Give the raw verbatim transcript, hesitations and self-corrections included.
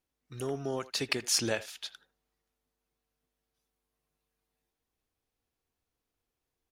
No more tickets left.